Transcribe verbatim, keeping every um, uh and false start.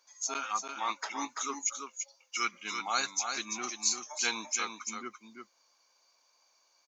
hat man Zugriff zu den meist benutzten Verknüpfungen.